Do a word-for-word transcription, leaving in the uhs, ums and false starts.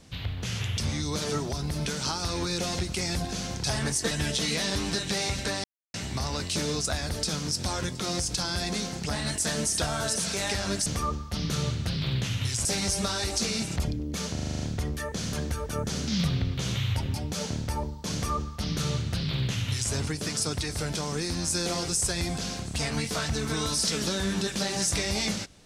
Do you ever wonder how it all began? Time and energy and the Big Bang. Molecules, atoms, particles, tiny planets and stars, galaxies. Is mighty. Is everything so different, or is it all the same? Can we find the rules to learn to play this game?